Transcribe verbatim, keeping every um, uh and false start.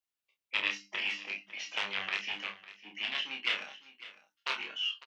Eres triste, extraño, hombre. Tienes mi piedad. Adiós.